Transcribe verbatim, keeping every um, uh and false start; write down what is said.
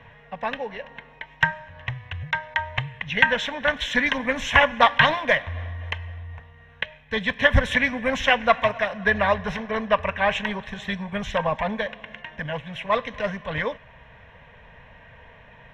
अपंग हो गया। जे दसम ग्रंथ श्री गुरु ग्रंथ साहब का अंग है तो जिथे फिर श्री गुरु ग्रंथ साहब का प्रका दे नाल दसम ग्रंथ का प्रकाश नहीं, उत्थे श्री गुरु ग्रंथ साहब अपंग है। तो मैं उस दिन सवाल किया, भले हो